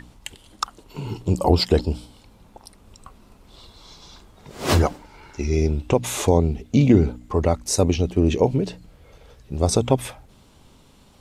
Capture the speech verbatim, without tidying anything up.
und ausstecken. Ja, den Topf von Eagle Products habe ich natürlich auch mit, den Wassertopf.